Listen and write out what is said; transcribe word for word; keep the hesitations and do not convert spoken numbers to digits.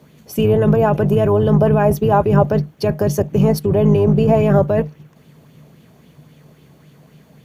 Serial number यहाँ पर दिया, रोल नंबर वाइज भी आप यहाँ पर चेक कर सकते हैं, स्टूडेंट नेम भी है यहाँ पर।